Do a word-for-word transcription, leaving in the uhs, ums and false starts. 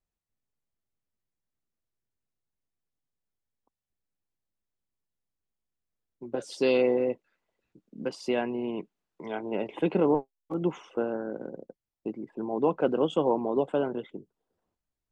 بس بس يعني يعني الفكرة برضه في في الموضوع كدراسة، هو الموضوع فعلا رخم.